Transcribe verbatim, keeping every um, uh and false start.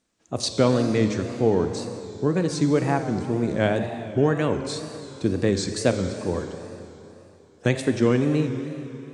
of spelling major chords. We're going to see what happens when we add more notes to the basic seventh chord. Thanks for joining me.